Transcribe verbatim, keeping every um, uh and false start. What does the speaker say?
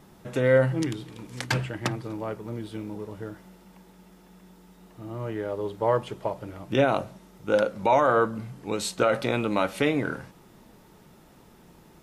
There. Let me you got your hands on the light, but let me zoom a little here. Oh yeah, those barbs are popping out. Yeah, that barb was stuck into my finger.